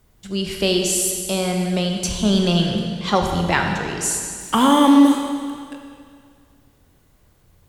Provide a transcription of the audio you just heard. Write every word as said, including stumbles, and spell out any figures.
we face in maintaining healthy boundaries? Um,